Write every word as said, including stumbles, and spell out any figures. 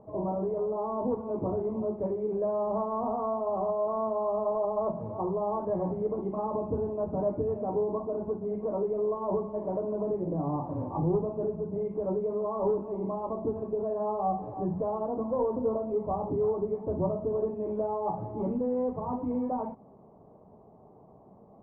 റളിയല്ലാഹു അൻഹു പറയുന്ന കഴിയില്ല. അല്ലാഹുവിന്റെ ഹബീബ് ഇമാമത്തിരുന്ന സ്ഥലത്തേക്ക് അബൂബക്കർ സിദ്ദീഖ് റളിയല്ലാഹു അൻഹു കടന്നു വരികയില്ല. അബൂബക്കർ സിദ്ദീഖ് റളിയല്ലാഹു അൻഹു ഇമാമത്ത് നിൽക്കുകയാ. നിസ്കാരം അങ്ങോട്ട് തുടങ്ങി ഫാത്തിഹ ഓതിയിട്ട് പുറത്തു വരുന്നില്ല. എന്തേ ഫാത്തിഹയുടെ